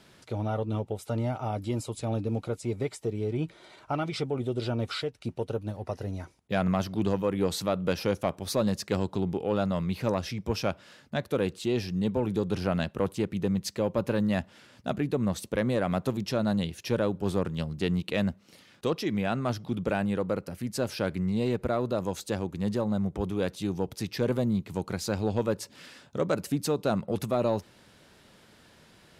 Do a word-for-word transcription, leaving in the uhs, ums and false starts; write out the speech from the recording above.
národného povstania a Deň sociálnej demokracie v exteriéri a navyše boli dodržané všetky potrebné opatrenia. Jan Mažgút hovorí o svadbe šéfa poslaneckého klubu Oľano Michala Šípoša, na ktorej tiež neboli dodržané protiepidemické opatrenia. Na prítomnosť premiéra Matoviča na nej včera upozornil denník N. To, čím Jan Mažgút bráni Roberta Fica, však nie je pravda vo vzťahu k nedeľnému podujatiu v obci Červeník v okrese Hlohovec. Robert Fico tam otváral